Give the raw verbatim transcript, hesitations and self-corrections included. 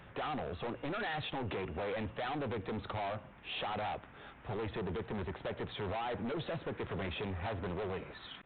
McDonald's on International Gateway and found the victim's car shot up. Police say the victim is expected to survive. No suspect information has been released.